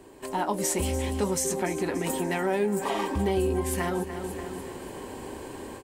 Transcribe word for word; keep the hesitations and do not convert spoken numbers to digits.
Uh, obviously, the horses are very good at making their own neighing sound.